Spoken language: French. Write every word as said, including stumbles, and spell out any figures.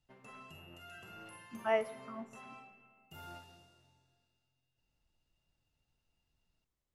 Ouais, je pense.